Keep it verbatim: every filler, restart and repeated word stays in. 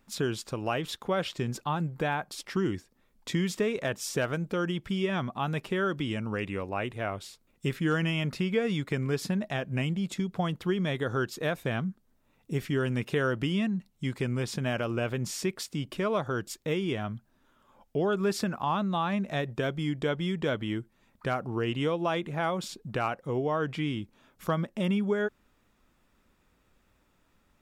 answers to life's questions on That's Truth, Tuesday at seven thirty p.m. on the Caribbean Radio Lighthouse. If you're in Antigua, you can listen at ninety-two point three megahertz F M. If you're in the Caribbean, you can listen at eleven sixty kilohertz A M, or listen online at w w w dot radio lighthouse dot org from anywhere